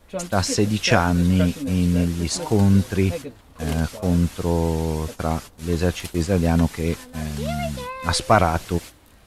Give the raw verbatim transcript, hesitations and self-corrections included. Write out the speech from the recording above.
da sedici anni negli scontri eh, contro tra l'esercito israeliano che eh, ha sparato